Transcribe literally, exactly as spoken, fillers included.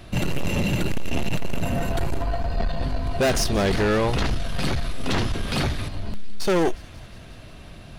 That's my girl. So,